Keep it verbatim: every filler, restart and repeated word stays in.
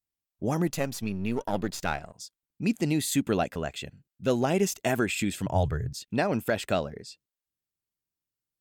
Warmer temps mean new Allbirds styles. Meet the new Superlight collection, the lightest ever shoes from Allbirds, now in fresh colors.